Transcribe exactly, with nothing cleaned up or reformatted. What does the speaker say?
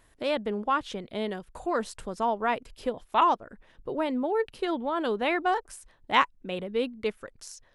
They had been watching, and of course 'twas all right to kill father, but when Mord killed one o' their bucks, that made a big difference.